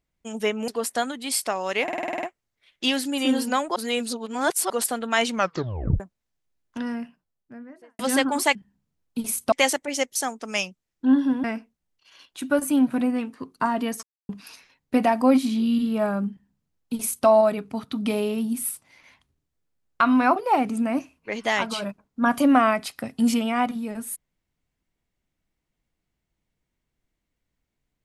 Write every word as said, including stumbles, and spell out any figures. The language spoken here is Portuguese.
vê muito gostando de história e os meninos Sim. não gostam, os meninos não estão gostando mais de matemática. É, é verdade. Você Aham. consegue Histó- ter essa percepção também. Uhum, é. Tipo assim, por exemplo, áreas como pedagogia, história, português. A maior mulheres, né? Verdade. Agora, matemática, engenharias.